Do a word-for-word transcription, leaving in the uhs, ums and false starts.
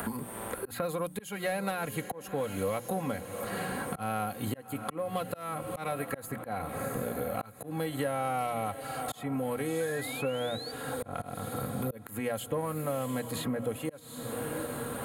σας ρωτήσω για ένα αρχικό σχόλιο. Ακούμε α, για κυκλώματα παραδικαστικά, ακούμε για συμμορίες εκβιαστών με τη συμμετοχή